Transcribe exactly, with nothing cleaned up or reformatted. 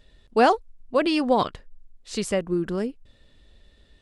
"Well, what do you want?" she said rudely.